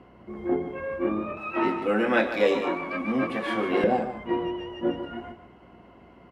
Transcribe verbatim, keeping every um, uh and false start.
El problema es que hay mucha soledad.